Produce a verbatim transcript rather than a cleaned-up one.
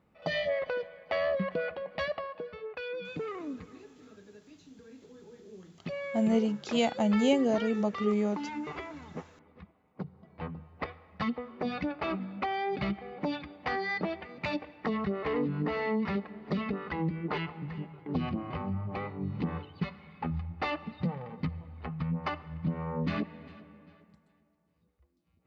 А на реке Онега рыба клюет.